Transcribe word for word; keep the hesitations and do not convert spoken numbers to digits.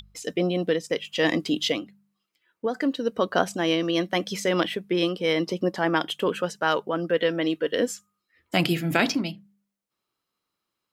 of Indian Buddhist literature and teaching. Welcome to the podcast, Naomi, and thank you so much for being here and taking the time out to talk to us about One Buddha, Many Buddhas. Thank you for inviting me.